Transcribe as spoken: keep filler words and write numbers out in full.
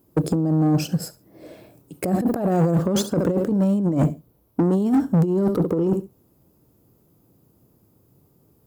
το κείμενό σας. Η κάθε παράγραφος θα πρέπει να είναι μία, δύο, το πολύ